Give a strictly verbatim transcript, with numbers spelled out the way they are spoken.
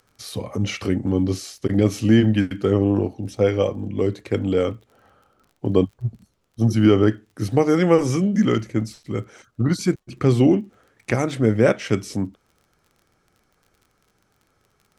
Das ist so anstrengend, man. Das, dein ganzes Leben geht einfach nur noch ums Heiraten und Leute kennenlernen. Und dann sind sie wieder weg. Es macht ja nicht mal Sinn, die Leute kennenzulernen. Du würdest ja die Person gar nicht mehr wertschätzen.